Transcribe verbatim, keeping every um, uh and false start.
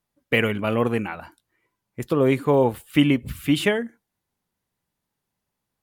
pero el valor de nada. Esto lo dijo Philip Fisher.